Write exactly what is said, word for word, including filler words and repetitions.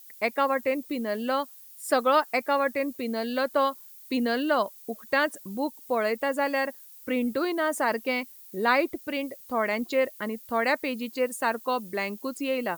एका वाटेन पिनल्लो, सगळो एका वाटेन पिनल्लो तो पिनल्लो उगटांच बूक पळयता जाल्यार प्रिंटूय ना सारकें लायट प्रिंट थोड्यांचेर आनी थोड्या पेजीचेर सारको ब्लँकूच येयला.